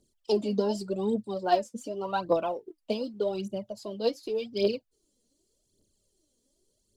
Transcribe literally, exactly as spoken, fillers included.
entre dois grupos lá, eu esqueci o nome agora. Tem o dois, né? São dois filmes dele.